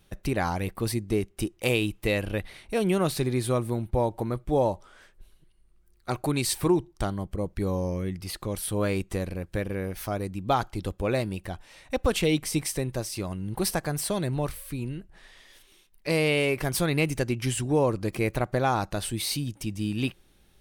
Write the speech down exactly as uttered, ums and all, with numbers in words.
attirare i cosiddetti hater, e ognuno se li risolve un po' come può. Alcuni sfruttano proprio il discorso hater per fare dibattito, polemica. E poi c'è XXXTentacion. In questa canzone Morphine, è canzone inedita di Juice world, che è trapelata sui siti di leak